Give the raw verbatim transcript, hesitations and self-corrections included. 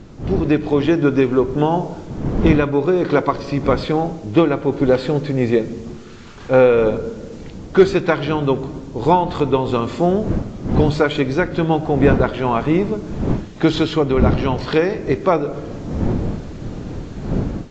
pour des projets de développement élaborés avec la participation de la population tunisienne. Euh, que cet argent donc rentre dans un fonds, qu'on sache exactement combien d'argent arrive, que ce soit de l'argent frais et pas de,